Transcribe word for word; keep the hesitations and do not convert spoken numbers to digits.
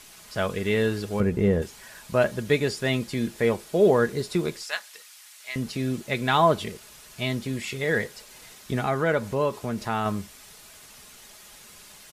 So it is what it is. But the biggest thing to fail forward is to accept it and to acknowledge it and to share it. You know, I read a book one time